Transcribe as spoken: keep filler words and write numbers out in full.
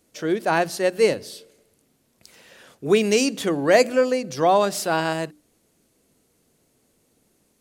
Truth, I have said this. We need to regularly draw aside